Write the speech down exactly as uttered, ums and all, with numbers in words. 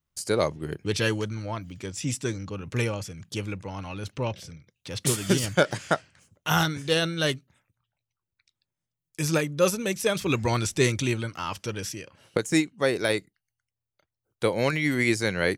Still upgrade. Which I wouldn't want because he's still going to go to the playoffs and give LeBron all his props and just throw the game. And then, like, it's like, doesn't make sense for LeBron to stay in Cleveland after this year. But see, right, like, the only reason, right,